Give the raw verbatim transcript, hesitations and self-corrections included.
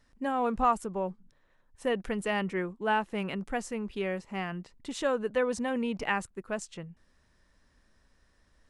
"No, impossible," said Prince Andrew, laughing and pressing Pierre's hand, to show that there was no need to ask the question.